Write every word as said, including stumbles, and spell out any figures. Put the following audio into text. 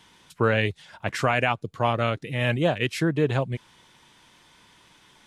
spray. I tried out the product, and yeah, it sure did help me.